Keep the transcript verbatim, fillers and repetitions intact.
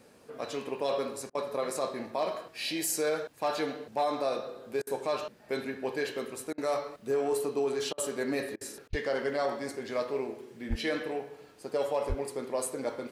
acel trotuar pentru că se poate traversa prin parc și să facem banda de stocaj pentru ipoteci pentru stânga de o sută douăzeci și șase de metri. Cei care veneau dinspre giratorul din centru stăteau foarte mulți pentru a stânga, pentru